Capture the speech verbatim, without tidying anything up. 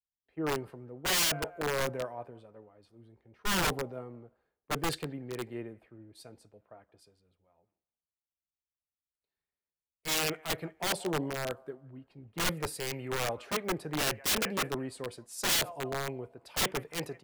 peering from the web, or their authors otherwise losing control over them, but this can be mitigated through sensible practices as well. And I can also remark that we can give the same U R L treatment to the identity of the resource itself along with the type of entity